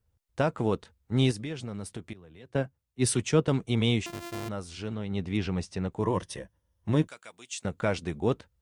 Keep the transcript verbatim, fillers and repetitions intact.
Так вот, неизбежно наступило лето, и с учетом имеющейся у нас с женой недвижимости на курорте, мы, как обычно, каждый год